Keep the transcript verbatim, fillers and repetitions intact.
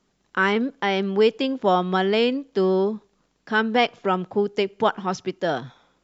I'm I'm waiting for Marlene to come back from Khoo Teck Puat Hospital